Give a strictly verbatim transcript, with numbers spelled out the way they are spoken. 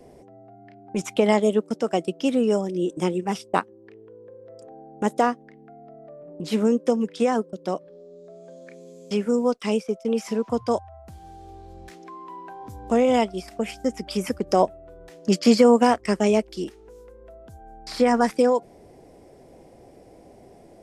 見つけられることができるようになりました。また、自分と向き合うこと、自分を大切にすること、これらに少しずつ気づくと、日常が輝き、幸せを